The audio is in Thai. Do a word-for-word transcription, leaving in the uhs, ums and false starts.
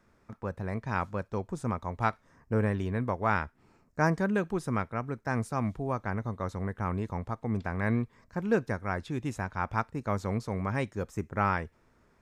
เปิดแถลงข่าวเปิดตัวผู้สมัครของพรรคโดยนายหลีนั้นบอกว่าการคัดเลือกผู้สมัครรับเลือกตั้งซ่อมผู้ว่าการนครเกาสงในคราวนี้ของพรรคก๊กมินตั๋งนั้นคัดเลือกจากรายชื่อที่สาขาพรรคที่เกาสงส่งมาให้เกือบสิบราย